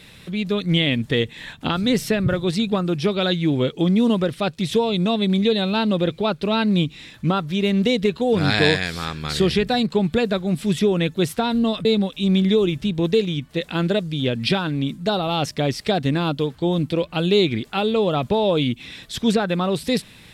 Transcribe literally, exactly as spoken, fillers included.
capito niente. A me sembra così quando gioca la Juve, ognuno per fatti suoi, nove milioni all'anno per quattro anni, ma vi rendete conto? Eh, mamma mia. Società in completa confusione. Quest'anno avremo i migliori tipo d'elite, andrà via Gianni dalla Lasca è scatenato contro Allegri. Allora poi scusate, ma lo stesso